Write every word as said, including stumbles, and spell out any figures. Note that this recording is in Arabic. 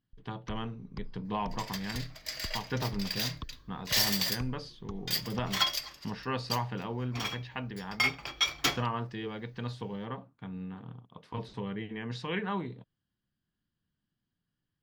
جبتها بتمن، جبت بضاعة برقم يعني، حطيتها في المكان، نقلتها المكان بس وبدأنا. المشروع الصراحة في الأول ما كانش حد بيعدي، بس أنا عملت إيه بقى، جبت ناس صغيرة، كان أطفال صغيرين يعني مش صغيرين قوي.